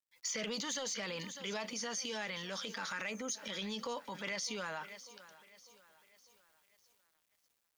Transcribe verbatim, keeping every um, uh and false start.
Zerbitzu sozialen pribatizazioaren logika jarraituz eginiko operazioa da.